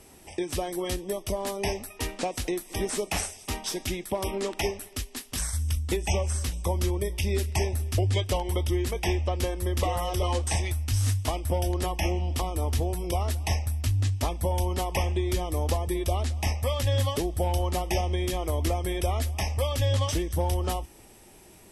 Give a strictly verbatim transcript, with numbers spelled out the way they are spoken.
It's like when you're calling, cause if you sucks, she keep on looking. It's just communicating. Hook me tongue between my teeth and then me ball out sweet. And pound a boom and a boom that. And pound a bandy and a body that. Two pound a glammy and a glammy that. Three pound a